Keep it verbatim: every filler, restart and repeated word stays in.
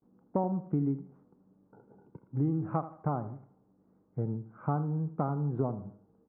Tom Phillips, Lim Hak Tai, and Han Tan Juan.